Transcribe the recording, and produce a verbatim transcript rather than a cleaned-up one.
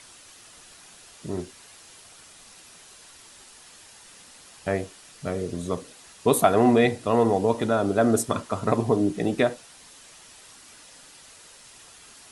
مم. ايوه، ايوه بالظبط. بص على العموم ايه، طالما الموضوع كده ملمس مع الكهرباء والميكانيكا.